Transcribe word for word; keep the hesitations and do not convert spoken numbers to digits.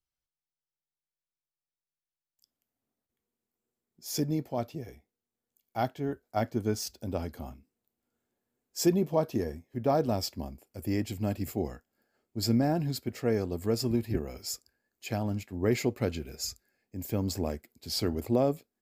Sidney Poitier, actor, activist, and icon. Sidney Poitier, who died last month at the age of ninety-four, was a man whose portrayal of resolute heroes challenged racial prejudice in films like To Sir with Love